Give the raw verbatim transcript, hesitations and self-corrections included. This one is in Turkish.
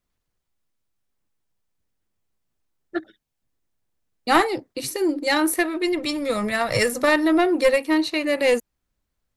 Yani işte yani sebebini bilmiyorum ya. Ezberlemem gereken şeyleri